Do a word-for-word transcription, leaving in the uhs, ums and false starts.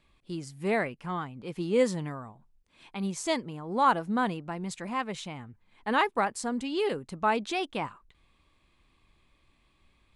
He's very kind, if he is an earl, and he sent me a lot of money by Mister Havisham, and I've brought some to you to buy Jake out."